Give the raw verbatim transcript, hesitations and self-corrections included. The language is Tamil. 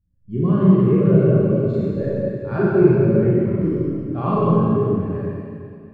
இமாலய தேவதாரு வகையைச் சேர்ந்த ஆல்பைன் மரங்கள் மற்றும் தாவ மரங்கள் உள்ளன.